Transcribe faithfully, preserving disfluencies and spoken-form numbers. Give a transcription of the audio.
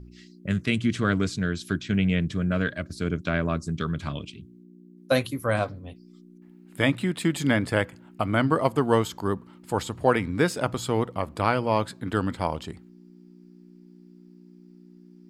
And thank you to our listeners for tuning in to another episode of Dialogues in Dermatology. Thank you for having me. Thank you to Genentech, a member of the Roast Group, for supporting this episode of Dialogues in Dermatology.